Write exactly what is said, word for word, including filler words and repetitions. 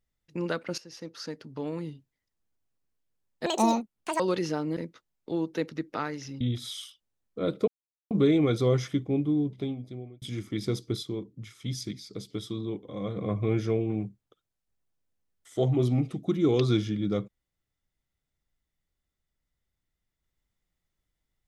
Não dá pra ser cem por cento bom e É. valorizar, né, o tempo de paz e Isso. É, tão bem, mas eu acho que quando tem tem momentos difíceis, as pessoa difíceis, as pessoas a arranjam formas muito curiosas de lidar